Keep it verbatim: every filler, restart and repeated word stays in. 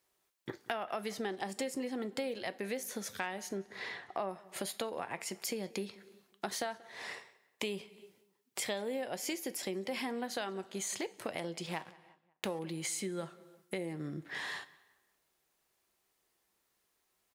Og, og hvis man, altså det er sådan ligesom en del af bevidsthedsrejsen at forstå og acceptere det. Og så det tredje og sidste trin, det handler så om at give slip på alle de her dårlige sider. Øhm,